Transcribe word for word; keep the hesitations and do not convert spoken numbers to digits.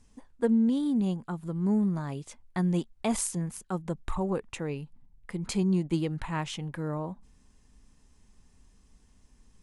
the meaning of the moonlight and the essence of the poetry," continued the impassioned girl.